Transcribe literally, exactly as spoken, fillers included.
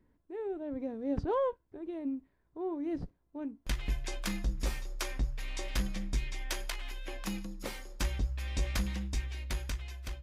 No, there we go. Yes. Oh, again. Oh, yes. One.